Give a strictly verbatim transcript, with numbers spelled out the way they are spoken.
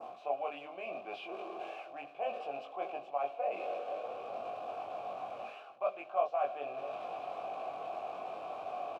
So what do you mean, Bishop? Repentance quickens my faith. But because I've been